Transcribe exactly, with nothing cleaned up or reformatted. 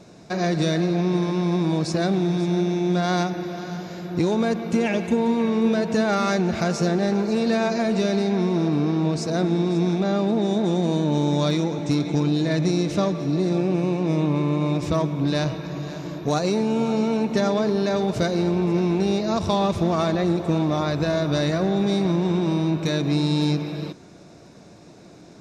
أجل مسمى يمتعكم متاعا حسنا إلى أجل مسمى ويؤتي كل ذي فضل فضله وإن تولوا فإني أخاف عليكم عذاب يوم كبير.